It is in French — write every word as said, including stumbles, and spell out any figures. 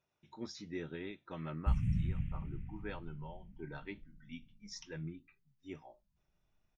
Il est considéré comme un martyr par le gouvernement de la République islamique d'Iran.